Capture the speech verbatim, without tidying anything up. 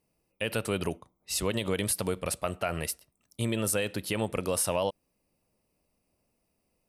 Это твой друг. Сегодня говорим с тобой про спонтанность. Именно за эту тему проголосовало